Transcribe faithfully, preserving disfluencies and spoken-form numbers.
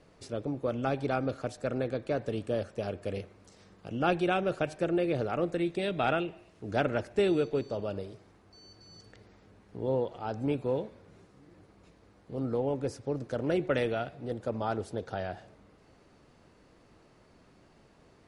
इस रकम को अल्लाह की राह में खर्च करने का क्या तरीका इख्तियार करें? अल्लाह की राह में खर्च करने के हज़ारों तरीके हैं। बहरहाल घर रखते हुए कोई तौबा नहीं। वो आदमी को उन लोगों के सुपुर्द करना ही पड़ेगा जिनका माल उसने खाया है।